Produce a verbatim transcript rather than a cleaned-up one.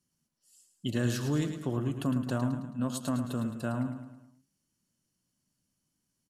Il a joué pour Luton Town, Northampton Town.